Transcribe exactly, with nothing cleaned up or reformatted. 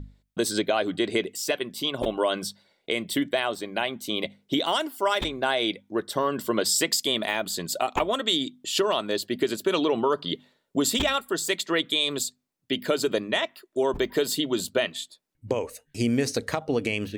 This is a guy who did hit seventeen home runs in two thousand nineteen. He, on Friday night, returned from a six-game absence. I, I want to be sure on this because it's been a little murky. Was he out for six straight games because of the neck or because he was benched? Both. He missed a couple of games